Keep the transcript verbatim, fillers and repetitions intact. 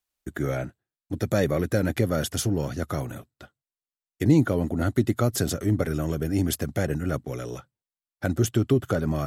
nykyään, mutta päivä oli täynnä keväistä suloa ja kauneutta. Ja niin kauan kun hän piti katsensa ympärillä olevien ihmisten päiden yläpuolella, hän pystyi tutkailemaan